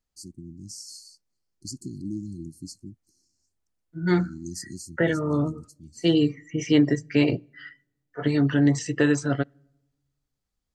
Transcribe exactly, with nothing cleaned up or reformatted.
Eso como más, pues sí que alude a lo físico Ujú. y eso, eso, eso me gusta Pero mucho más. sí, sí sientes que, por ejemplo, necesitas desarrollar.